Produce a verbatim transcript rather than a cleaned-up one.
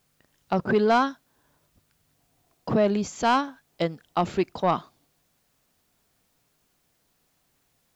Aqeelah Qalisha and Afiqah